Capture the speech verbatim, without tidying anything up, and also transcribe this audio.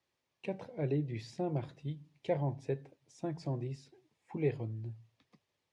quatre allée du Saint Marty, quarante-sept, cinq cent dix, Foulayronnes